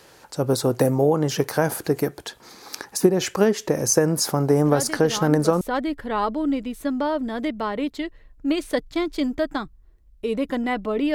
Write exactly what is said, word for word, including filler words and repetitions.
als ob es so dämonische Kräfte gibt. Es widerspricht der Essenz von dem, was Krishna in den Sonst